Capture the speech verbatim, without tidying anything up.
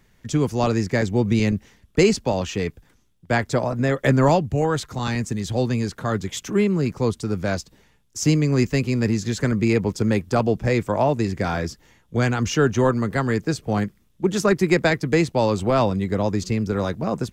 too, if a lot of these guys will be in baseball shape. Back to all, and they're and they're all Boris clients, and he's holding his cards extremely close to the vest, seemingly thinking that he's just going to be able to make double pay for all these guys. When I'm sure Jordan Montgomery at this point would just like to get back to baseball as well. And you got all these teams that are like, well, this